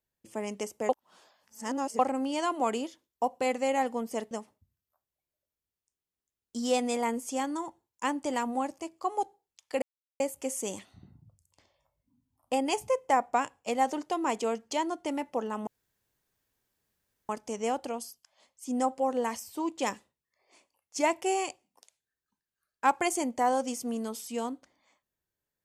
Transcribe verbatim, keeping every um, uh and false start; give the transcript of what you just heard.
diferentes personas por miedo a morir o perder algún ser querido. Y en el anciano, ante la muerte, ¿cómo crees que sea? En esta etapa, el adulto mayor ya no teme por la muerte de otros, sino por la suya, ya que ha presentado disminución